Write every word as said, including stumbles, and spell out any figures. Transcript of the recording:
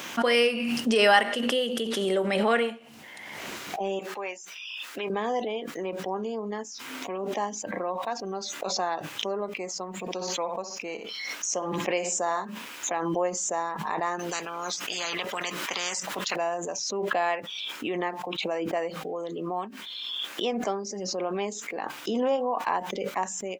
puede llevar que, que, que, que lo mejore? Eh, pues mi madre le pone unas frutas rojas, unos, o sea, todo lo que son frutos rojos que son fresa, frambuesa, arándanos, y ahí le pone tres cucharadas de azúcar y una cucharadita de jugo de limón, y entonces eso lo mezcla y luego hace